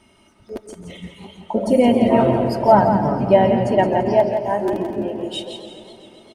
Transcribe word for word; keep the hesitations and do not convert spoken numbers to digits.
kuki rero iyobuzwa rya bikira mariya ritategereje